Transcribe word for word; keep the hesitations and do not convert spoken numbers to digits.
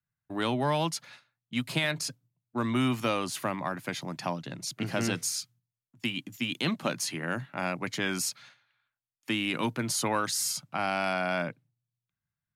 real world, you can't remove those from artificial intelligence because mm-hmm. it's the the inputs here, uh, which is the open source uh,